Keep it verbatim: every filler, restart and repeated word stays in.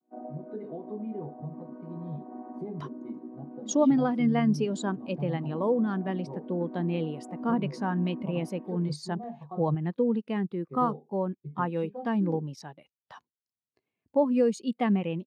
Suomenlahden länsiosa, etelän ja lounaan välistä tuulta neljästä kahdeksaan metriä sekunnissa. Huomenna tuuli kääntyy kaakkoon, ajoittain lumisadetta. Pohjois-Itämeren